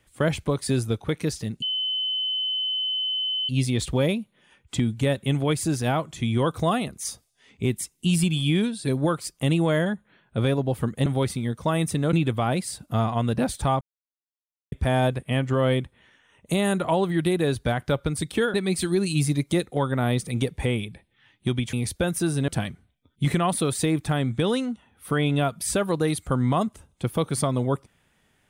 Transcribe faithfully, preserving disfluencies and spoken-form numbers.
FreshBooks is the quickest and easiest way to get invoices out to your clients. It's easy to use. It works anywhere, available from invoicing your clients in any device uh, on the desktop, iPad, Android, and all of your data is backed up and secure. It makes it really easy to get organized and get paid. You'll be tracking expenses in no time. You can also save time billing, freeing up several days per month to focus on the work